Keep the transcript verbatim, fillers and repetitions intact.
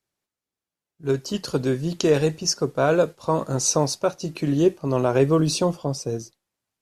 Le titre de vicaire épiscopal prend un sens particulier pendant la Révolution française.